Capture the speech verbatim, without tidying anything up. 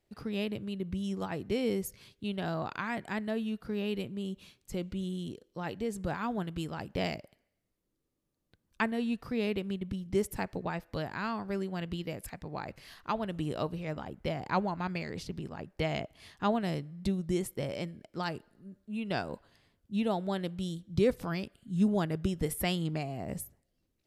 created me to be like this, you know, I, I know you created me to be like this, but I want to be like that. I know you created me to be this type of wife, but I don't really want to be that type of wife. I want to be over here like that. I want my marriage to be like that. I want to do this, that, and like, you know, you don't want to be different. You want to be the same as.